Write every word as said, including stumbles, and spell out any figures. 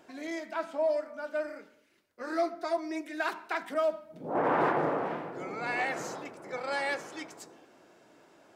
Ledarsordnader runt om min glatta kropp. Gräsligt, gräsligt.